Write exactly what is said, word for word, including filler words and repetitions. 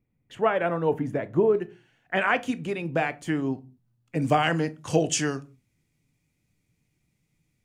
right? I don't know if he's that good. And I keep getting back to environment, culture.